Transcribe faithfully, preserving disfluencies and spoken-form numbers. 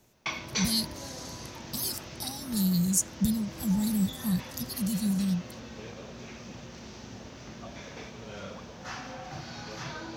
But I've always been a, a writer at heart. I'm going to give you a little